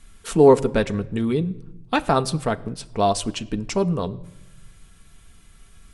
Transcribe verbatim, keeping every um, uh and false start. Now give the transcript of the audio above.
Floor of the bedroom at New Inn. I found some fragments of glass which had been trodden on.